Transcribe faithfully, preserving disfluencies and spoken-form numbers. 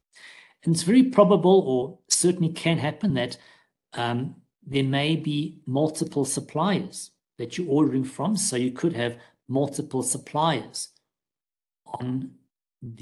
And it's very probable, or certainly can happen, that um, there may be multiple suppliers that you're ordering from. So you could have multiple suppliers on